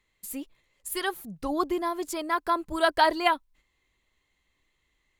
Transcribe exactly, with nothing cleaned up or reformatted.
ਤੁਸੀਂ ਸਿਰਫ਼ ਦੋ ਦਿਨਾਂ ਵਿੱਚ ਇੰਨਾ ਕੰਮ ਪੂਰਾ ਕਰ ਲਿਆ?